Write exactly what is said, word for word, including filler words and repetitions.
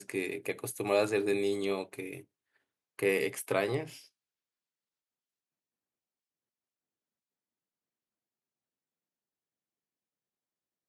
que que acostumbrabas a hacer de niño que que extrañas?